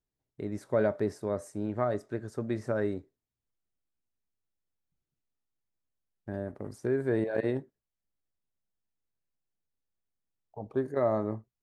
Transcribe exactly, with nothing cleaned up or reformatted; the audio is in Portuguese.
Ele escolhe a pessoa assim, vai, explica sobre isso aí. É, pra você ver, e aí, complicado.